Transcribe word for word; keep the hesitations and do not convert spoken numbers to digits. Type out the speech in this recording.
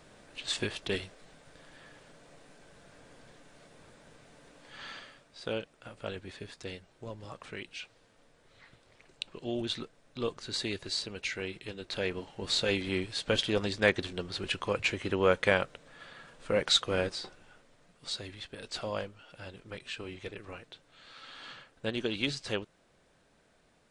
which is fifteen. So that value will be fifteen, one mark for each. But always look, look to see if there's symmetry in the table. Will save you, especially on these negative numbers which are quite tricky to work out for x squareds. Will save you a bit of time and make sure you get it right. Then you've got to use the table